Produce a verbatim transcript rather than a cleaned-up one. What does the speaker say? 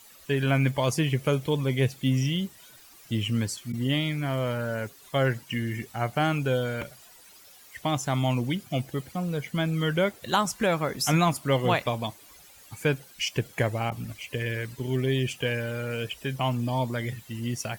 L'année passée, j'ai fait le tour de la Gaspésie. Et je me souviens, euh, proche du... Avant de... Je pense à Mont-Louis, on peut prendre le chemin de Murdoch. L'Anse-Pleureuse. Ah, l'Anse-Pleureuse, ouais. Pardon. En fait, j'étais plus capable. J'étais brûlé, j'étais j'étais dans le nord de la Gaspésie, ça